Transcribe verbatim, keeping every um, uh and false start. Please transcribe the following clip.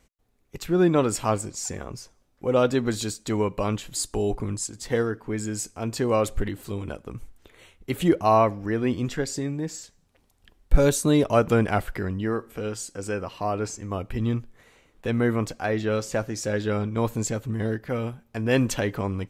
It's really not as hard as it sounds. What I did was just do a bunch of Sporcle and Statera quizzes until I was pretty fluent at them. If you are really interested in this, personally, I'd learn Africa and Europe first, as they're the hardest in my opinion. Then move on to Asia, Southeast Asia, North and South America, and then take on the